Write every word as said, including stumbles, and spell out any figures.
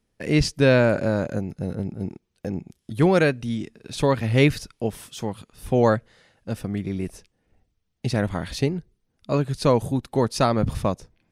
is de, uh, een, een, een, een jongere die zorgen heeft of zorgt voor een familielid in zijn of haar gezin. Als ik het zo goed kort samen heb gevat.